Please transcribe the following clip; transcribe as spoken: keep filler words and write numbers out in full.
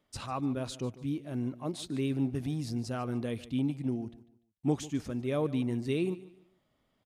haben wir dort wie in uns Leben bewiesen sollen durch deine Gnade. Magst du von der dienen sehen?